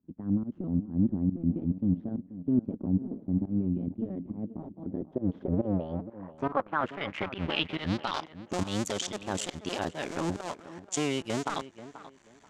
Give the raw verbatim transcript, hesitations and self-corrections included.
大猫熊团团圆圆晋升，并且公布团团圆圆第二胎宝宝的正式命名。经过票选确定为元宝，乳名则是票选第二的蓉蓉。至于元宝